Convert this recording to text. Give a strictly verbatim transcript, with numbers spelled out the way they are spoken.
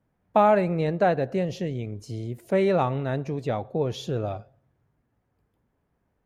八零年代的电视影集《飞狼》男主角过世了。